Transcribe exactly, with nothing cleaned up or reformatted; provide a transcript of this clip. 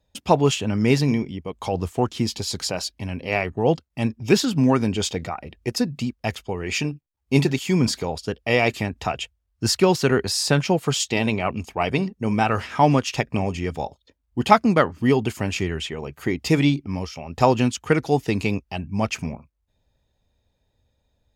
published an amazing new ebook called The Four Keys to Success in an A I World. And this is more than just a guide. It's a deep exploration into the human skills that A I can't touch, the skills that are essential for standing out and thriving, no matter how much technology evolves. We're talking about real differentiators here, like creativity, emotional intelligence, critical thinking, and much more.